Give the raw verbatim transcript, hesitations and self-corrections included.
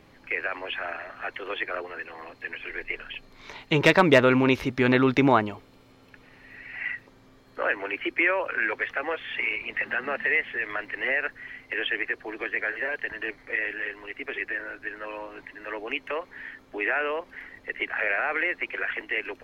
que damos a, a todos y cada uno de, no, de nuestros vecinos. ¿En qué ha cambiado el municipio en el último año? No, el municipio lo que estamos eh, intentando hacer es eh, mantener esos servicios públicos de calidad, tener el, el, el municipio sigue teniendo, teniendo, teniéndolo bonito, cuidado, es decir, agradable, es decir, que la gente lo